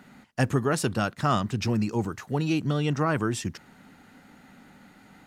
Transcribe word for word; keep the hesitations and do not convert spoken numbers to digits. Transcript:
at Progressive dot com to join the over twenty-eight million drivers who...